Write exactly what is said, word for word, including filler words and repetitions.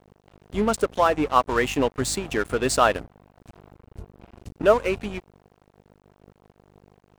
You must apply the operational procedure for this item. No A P U